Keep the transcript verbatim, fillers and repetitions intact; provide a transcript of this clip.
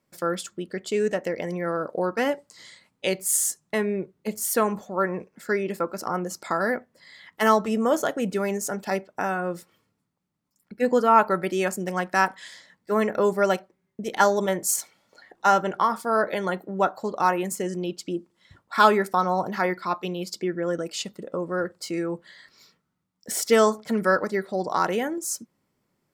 first week or two that they're in your orbit, it's um, it's so important for you to focus on this part. And I'll be most likely doing some type of Google Doc or video, something like that, going over like the elements of an offer and like what cold audiences need to be, how your funnel and how your copy needs to be really like shifted over to still convert with your cold audience.